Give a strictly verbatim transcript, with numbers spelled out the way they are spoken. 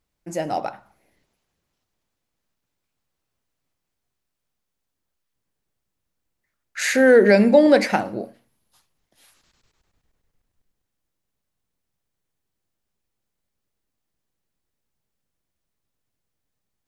见到吧？是人工的产物。